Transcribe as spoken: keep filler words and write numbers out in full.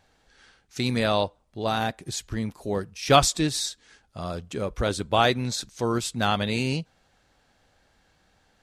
female black Supreme Court justice, uh, uh, President Biden's first nominee.